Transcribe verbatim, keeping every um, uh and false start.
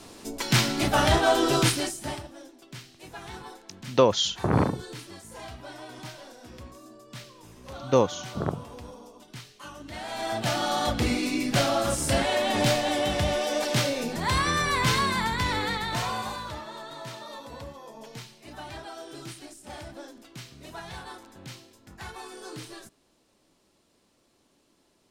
Dos. Dos.